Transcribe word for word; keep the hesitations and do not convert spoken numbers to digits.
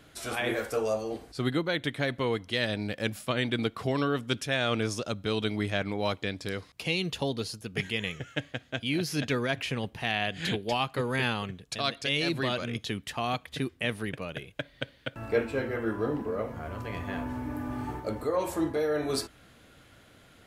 Just I, we have to level. So we go back to Kaipo again and find in the corner of the town is a building we hadn't walked into. Kane told us at the beginning, use the directional pad to walk around talk and the A everybody. button to talk to everybody. Gotta check every room, bro. I don't think I have. A girl from Baron was...